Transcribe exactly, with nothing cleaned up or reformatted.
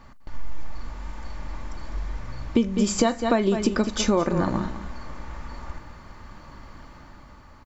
пятьдесят политиков черного.